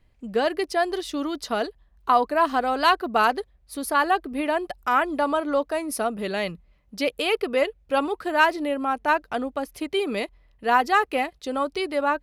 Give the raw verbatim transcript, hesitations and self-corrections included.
गर्गचन्द्र शुरू छल आ ओकरा हरओलाक बाद सुसालक भिड़न्त आन डमरलोकनिसँ भेलनि जे एक बेर प्रमुख राजनिर्माताक अनुपस्थितिमे राजाकेँ चुनौती देबाक